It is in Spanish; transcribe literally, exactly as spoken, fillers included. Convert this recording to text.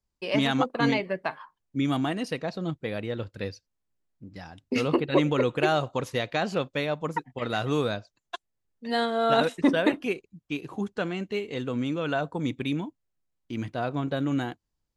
Esa Mi, es ama- otra mi, anécdota. mi mamá en ese caso nos pegaría a los tres. Ya, todos los que están involucrados, por si acaso, pega por, si- por las dudas. No. ¿Sabe- ¿Sabes que, que justamente el domingo hablaba con mi primo y me estaba contando una